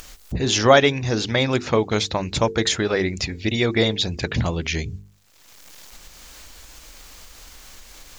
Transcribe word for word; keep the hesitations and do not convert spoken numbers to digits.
His writing has mainly focused on topics relating to video games and technology.